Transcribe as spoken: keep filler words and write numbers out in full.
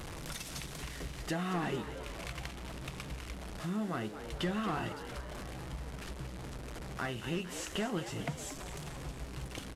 Die! Oh my god! I hate skeletons!